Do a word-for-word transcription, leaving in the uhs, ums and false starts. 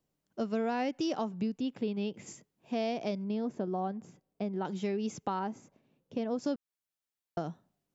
a variety of beauty clinics hair and nail salons and luxury spas can also be